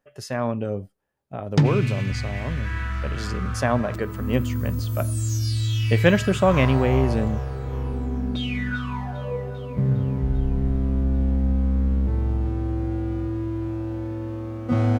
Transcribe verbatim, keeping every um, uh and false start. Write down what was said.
the sound of uh, the words on the song, and, but it just didn't sound that good from the instruments. But they finished their song anyways, and